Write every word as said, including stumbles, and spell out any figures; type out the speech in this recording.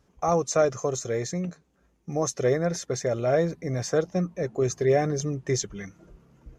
Outside horse racing, most trainers specialize in a certain equestrianism discipline.